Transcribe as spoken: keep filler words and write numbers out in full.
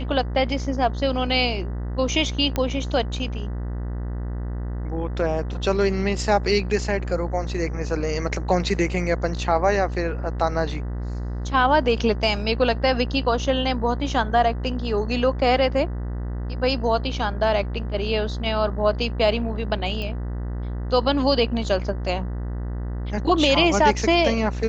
को लगता है जिस हिसाब से उन्होंने कोशिश की, कोशिश तो अच्छी थी। वो तो है। तो चलो इनमें से आप एक डिसाइड करो कौन सी देखने चले, मतलब कौन सी देखेंगे अपन, छावा या फिर तानाजी। छावा देख लेते हैं। मेरे को लगता है विकी कौशल ने बहुत ही शानदार एक्टिंग की होगी। लोग कह रहे थे कि भाई बहुत ही शानदार एक्टिंग करी है उसने और बहुत ही प्यारी मूवी बनाई है, तो अपन वो देखने चल सकते हैं। वो मेरे हिसाब से, या फिर